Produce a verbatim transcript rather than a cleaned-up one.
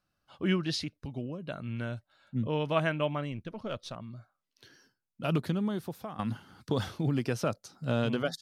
och gjorde sitt på gården. Mm. Och vad hände om man inte var skötsam? Ja, då kunde man ju få fan på olika sätt. Mm. Det värsta